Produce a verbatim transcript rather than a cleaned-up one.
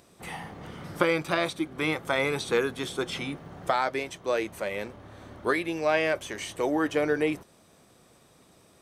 Fantastic vent fan instead of just a cheap five inch blade fan. Reading lamps, there's storage underneath.